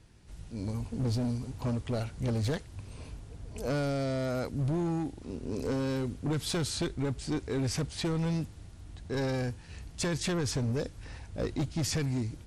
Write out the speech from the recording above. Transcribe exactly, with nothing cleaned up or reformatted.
bizim konuklar gelecek. Ee, bu e, resepsiyonun e, çerçevesinde e, iki sergi